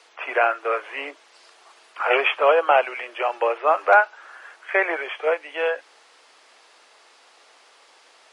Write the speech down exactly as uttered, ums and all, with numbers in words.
تیراندازی، رشته‌های معلولین جانبازان و خیلی رشته‌های دیگه